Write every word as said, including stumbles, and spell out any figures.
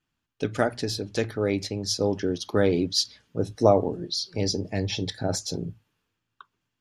The practice of decorating soldiers' graves with flowers is an ancient custom.